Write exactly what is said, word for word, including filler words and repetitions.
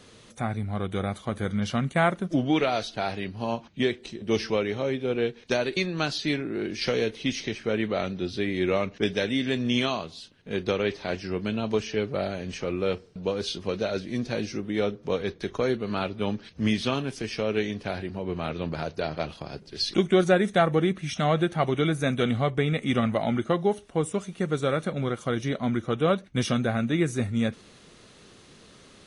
تحریم ها را دارد خاطر نشان کرد. عبور از تحریم ها یک دشواری هایی داره. در این مسیر شاید هیچ کشوری به اندازه ایران به دلیل نیاز دارای تجربه نباشه و انشالله با استفاده از این تجربیات با اتکای به مردم میزان فشار این تحریم ها به مردم به حداقل خواهد رسید. دکتر ظریف درباره پیشنهاد تبادل زندانی ها بین ایران و آمریکا گفت پاسخی که وزارت امور خارجه آمریکا داد نشان دهنده ذهنیت